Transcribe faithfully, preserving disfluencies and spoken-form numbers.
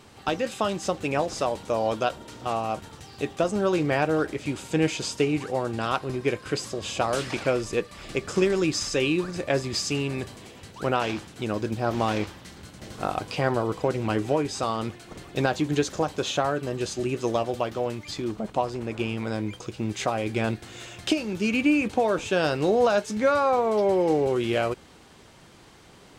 I did find something else out, though, that uh, it doesn't really matter if you finish a stage or not when you get a crystal shard, because it, it clearly saved, as you've seen when I, you know, didn't have my uh, camera recording my voice on, in that you can just collect the shard and then just leave the level by going to, by pausing the game and then clicking try again. King D D D portion, let's go! Yeah.